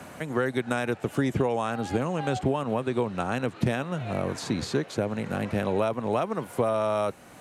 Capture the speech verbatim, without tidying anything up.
Very good night at the free throw line as they only missed one. One, they go nine of ten. Uh, let's see, six, seven, eight, nine, ten, eleven. eleven of uh,